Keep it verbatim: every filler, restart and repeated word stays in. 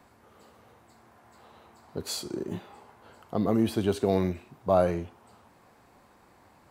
Let's see. I'm, I'm used to just going by